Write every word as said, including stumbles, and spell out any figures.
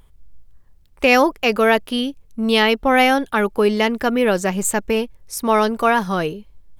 তেওঁক এগৰাকী ন্যায়পৰায়ণ আৰু কল্যাণকামী ৰজা হিচাপে স্মৰণ কৰা হয়।